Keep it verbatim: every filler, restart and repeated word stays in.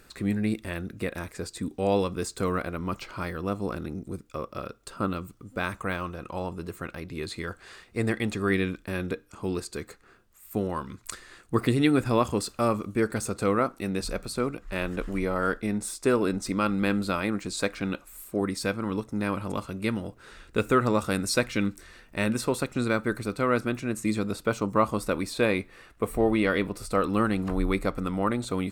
community and get access to all of this Torah at a much higher level and with a, a ton of background and all of the different ideas here in their integrated and holistic form. We're continuing with halachos of Birkas HaTorah in this episode, and we are in still in Siman Mem Zayin, which is section forty-seven. We're looking now at halacha Gimel, the third halacha in the section, and this whole section is about Birkas HaTorah. As mentioned, it's these are the special brachos that we say before we are able to start learning when we wake up in the morning. So when you